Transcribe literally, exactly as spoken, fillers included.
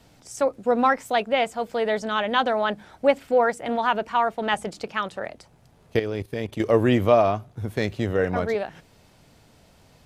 so remarks like this, hopefully there's not another one, with force, and we'll have a powerful message to counter it. Kayleigh, thank you. Arriva, thank you very much. Arriva.